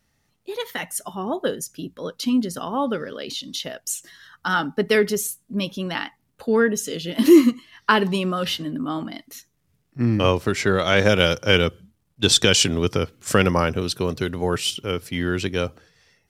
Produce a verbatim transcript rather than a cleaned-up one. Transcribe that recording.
it affects all those people. It changes all the relationships. Um, but they're just making that poor decision out of the emotion in the moment. Mm. Oh, for sure. I had a I had a discussion with a friend of mine who was going through a divorce a few years ago.